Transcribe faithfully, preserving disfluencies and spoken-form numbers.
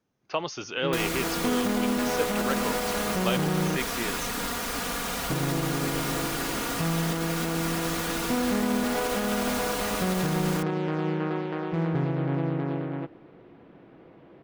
Thomas's earlier hits were with Scepter Records, label for six years.